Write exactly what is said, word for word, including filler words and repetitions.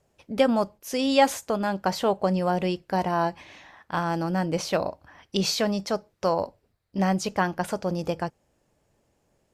でも、費やすとなんか証拠に悪いから、あの、なんでしょう。一緒にちょっと何時間か外に出か